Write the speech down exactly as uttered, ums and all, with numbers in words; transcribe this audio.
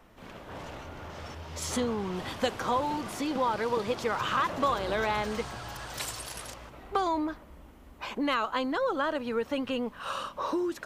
Soon, the cold seawater will hit your hot boiler and... boom! Now, I know a lot of you are thinking, who's